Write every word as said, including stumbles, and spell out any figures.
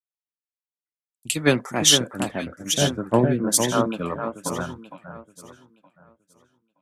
Given pressure and temperature, the volume is calculated for them.